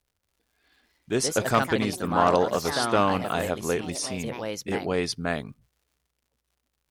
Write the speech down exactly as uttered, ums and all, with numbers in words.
This accompanies the model of a stone I have lately seen. It weighs meng.